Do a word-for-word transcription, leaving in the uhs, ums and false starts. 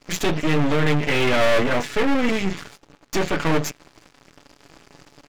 interested in learning a uh, you know fairly difficult